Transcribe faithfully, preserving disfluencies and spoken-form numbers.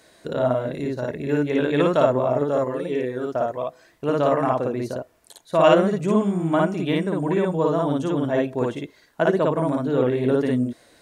இது சாரி இருபது எழு எழுபத்தாறுரூவா அறுபத்தாறு ரூபாயில் எழுபத்தாறுரூவா எழுபத்தாறுரூவா நாற்பது பைசா. ஸோ அது வந்து ஜூன் மந்த் எண்டு முடியும் போது தான் கொஞ்சம் கொஞ்சம் ஹைக் போச்சு. அதுக்கப்புறம் வந்து ஒரு எழுபத்தஞ்சு